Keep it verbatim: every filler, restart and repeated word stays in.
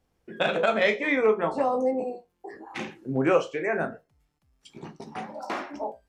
मैं क्यों यूरोप जाऊँ? जर्मनी। मुझे ऑस्ट्रेलिया जाना है।